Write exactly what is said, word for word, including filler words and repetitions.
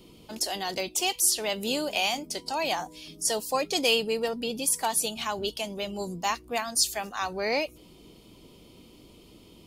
To another tips, review, and tutorial. So for today, we will be discussing how we can remove backgrounds from our